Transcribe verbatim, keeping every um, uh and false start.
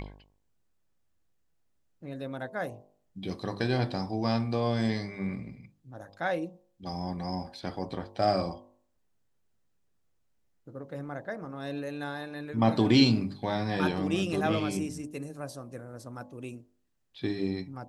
En el de Maracay. Yo creo que ellos están jugando en... Maracay. No, no, ese es otro estado. Yo creo que es en Maracay, mano. En, en, la, en, el, Maturín, en el, juegan ellos. Maturín, es la broma, sí, sí, tienes razón, tienes razón, Maturín. Sí. Maturín.